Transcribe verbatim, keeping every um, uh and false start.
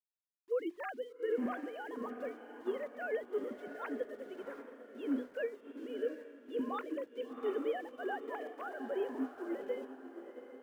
ஒடிசாவில் பெரும்பான்மையான மக்கள் ஏறத்தாழ தொன்னூற்றி நான்கு சதவிகிதம் இந்துக்கள். மேலும் இம்மாநிலத்தில் பெருமையான கலாச்சார பாரம்பரியமும் உள்ளது.